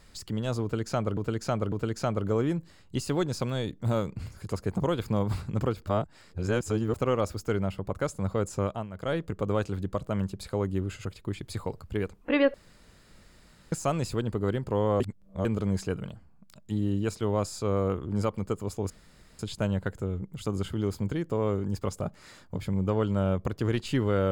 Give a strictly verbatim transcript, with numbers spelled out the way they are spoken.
Меня зовут Александр, вот Александр, вот Александр Головин, и сегодня со мной, э, хотел сказать напротив, но напротив, а, во второй раз в истории нашего подкаста находится Анна Край, преподаватель в департаменте психологии и высший практикующий психолог. Привет. Привет. Мы с Анной сегодня поговорим про гендерные исследования. И если у вас э, внезапно от этого слова сочетание как-то что-то зашевелилось внутри, то неспроста. В общем, довольно противоречивое